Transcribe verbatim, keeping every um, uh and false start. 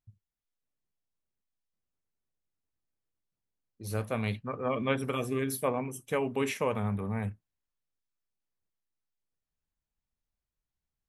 Exatamente. No- Nós brasileiros falamos que é o boi chorando, né?